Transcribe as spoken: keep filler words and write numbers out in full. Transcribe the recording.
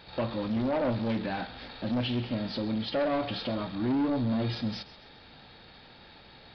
buckle, and you want to avoid that as much as you can. So when you start off, just start off real nice and